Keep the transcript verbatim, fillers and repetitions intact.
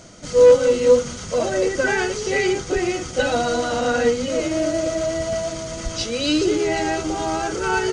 Ой, та ще й питає, чи є мораль